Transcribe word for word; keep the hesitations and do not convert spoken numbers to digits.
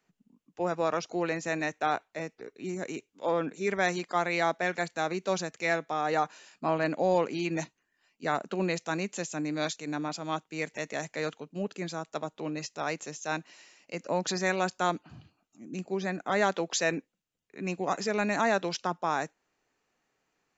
puheenvuorossa kuulin sen, että, että on hirveä hikari ja pelkästään vitoset kelpaa ja mä olen all in ja tunnistan itsessäni myöskin nämä samat piirteet ja ehkä jotkut muutkin saattavat tunnistaa itsessään, että onko se sellaista niin kuin sen ajatuksen, niin kuin sellainen ajatustapa, että